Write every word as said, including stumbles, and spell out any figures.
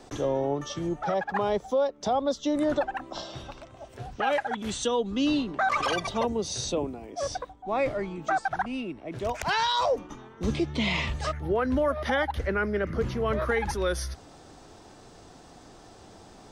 Don't you peck my foot, Thomas Junior Why are you so mean? Old Tom was so nice. Why are you just mean? I don't. Ow! Look at that. One more peck and I'm gonna put you on Craigslist.